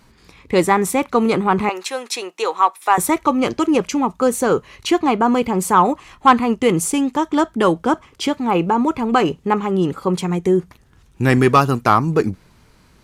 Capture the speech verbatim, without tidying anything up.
Thời gian xét công nhận hoàn thành chương trình tiểu học và xét công nhận tốt nghiệp trung học cơ sở trước ngày ba mươi tháng sáu, hoàn thành tuyển sinh các lớp đầu cấp trước ngày ba mươi mốt tháng bảy năm hai nghìn không trăm hai mươi tư. Ngày mười ba tháng tám, Bệnh